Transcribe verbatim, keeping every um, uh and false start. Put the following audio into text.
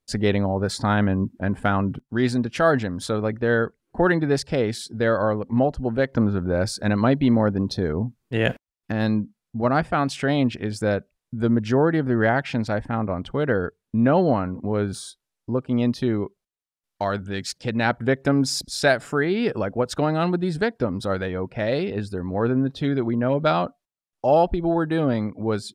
investigating all this time and, and found reason to charge him. So like there, according to this case, there are multiple victims of this, and it might be more than two. Yeah. And what I found strange is that the majority of the reactions I found on Twitter, no one was looking into, are these kidnapped victims set free? Like, what's going on with these victims? Are they okay? Is there more than the two that we know about? All people were doing was